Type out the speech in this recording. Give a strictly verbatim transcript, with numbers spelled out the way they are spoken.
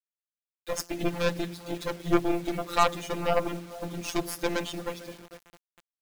Das beinhaltet die Etablierung demokratischer Normen und den Schutz der Menschenrechte.